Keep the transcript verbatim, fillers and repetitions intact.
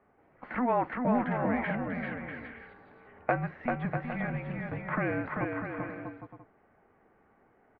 throughout all generations, and the siege of feelings and prayers